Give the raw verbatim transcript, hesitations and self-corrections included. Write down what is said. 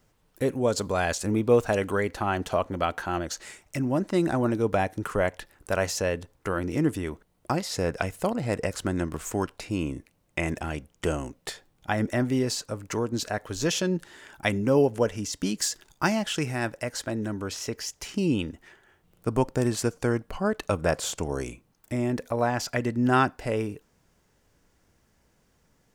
It was a blast, and we both had a great time talking about comics. And one thing I want to go back and correct that I said during the interview. I said I thought I had X-Men number fourteen, and I don't. I am envious of Jordan's acquisition. I know of what he speaks. I actually have X-Men number sixteen, the book that is the third part of that story. And alas, I did not pay